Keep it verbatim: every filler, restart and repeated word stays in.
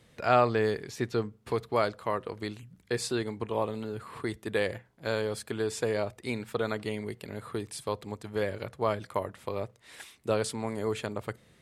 ärlig, sitter på ett wildcard och vill, är sugen på att dra den nu, skit i det. Jag skulle säga att inför denna gameweeken är det skitsvårt att motivera ett wildcard för att där är så många okända faktorer.